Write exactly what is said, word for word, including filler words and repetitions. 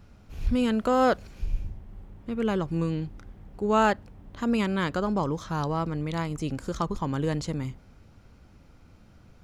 ไม่งั้นก็ไม่เป็นไรหรอกมึงกูว่าถ้าไม่งั้นน่ะก็ต้องบอกลูกค้าว่ามันไม่ได้จริงๆคือเขาเพิ่งขอมาเลื่อนใช่ไหม